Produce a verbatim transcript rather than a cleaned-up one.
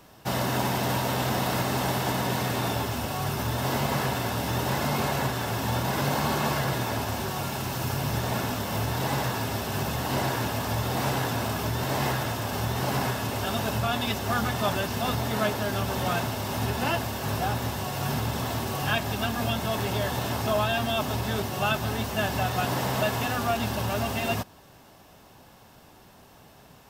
Is perfect on this. Supposed to be right there, number one. Is that? Yeah. Actually, number one's over here. So I am off of juice. We'll have to reset that, but let's get her running. So run okay like